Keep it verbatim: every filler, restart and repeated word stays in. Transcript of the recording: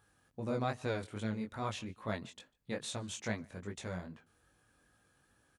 Although my thirst was only partially quenched, yet some strength had returned.